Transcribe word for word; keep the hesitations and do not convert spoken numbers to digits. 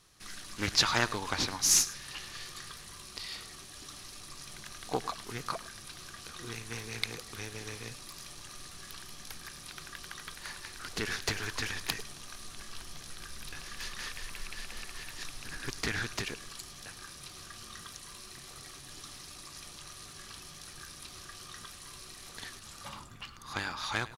めっちゃ早く動かしてます。こうか、上か、上上上上上上上上振ってる振ってる振ってる振ってる振ってる振ってる。早早く